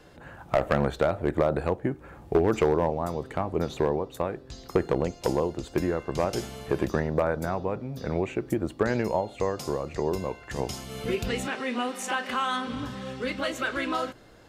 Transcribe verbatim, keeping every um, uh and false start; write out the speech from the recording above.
Our friendly staff will be glad to help you, or to order online with confidence through our website, click the link below this video I provided, hit the green Buy It Now button, and we'll ship you this brand new All-Star Garage Door Remote Control. Replacement remotes dot com. Replacement remote.